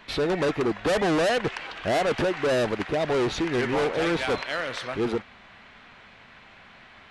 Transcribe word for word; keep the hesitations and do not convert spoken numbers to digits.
Single, make it a double leg, and a takedown for the Cowboys senior. Neil Ayers is a